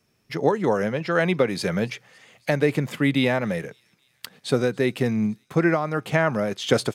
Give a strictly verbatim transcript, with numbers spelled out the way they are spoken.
or your image or anybody's image, and they can three D animate it so that they can put it on their camera. It's just a